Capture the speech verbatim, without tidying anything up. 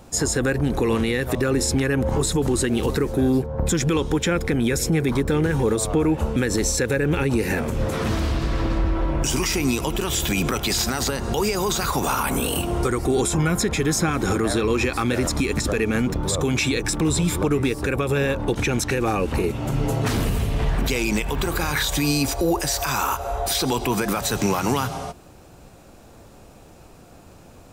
se severní kolonie vydali směrem k osvobození otroků, což bylo počátkem jasně viditelného rozporu mezi severem a jihem. Zrušení otroctví proti snaze o jeho zachování. Roku osmnáct set šedesát hrozilo, že americký experiment skončí explozí v podobě krvavé občanské války. Dějiny otrokářství v U S A v sobotu ve dvacet nula nula